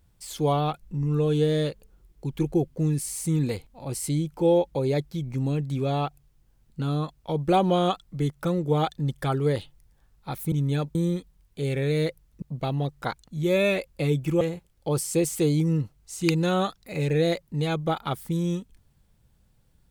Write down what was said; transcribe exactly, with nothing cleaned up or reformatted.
swa nuloyɛ kuturuku kun sinlɛ. Ɔsi iko ɔyaki dwumadiwa na ɔblama bekangwa nikaluɛ afi ninia ɛrɛ bamaka. Yɛ ɛjurɔ ɔsɛsɛyiŋu siena ɛrɛ niaba afi